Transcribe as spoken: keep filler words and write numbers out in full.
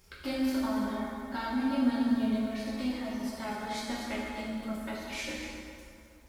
King's honor, Carnegie Mellon University has established the Fredkin Professorship.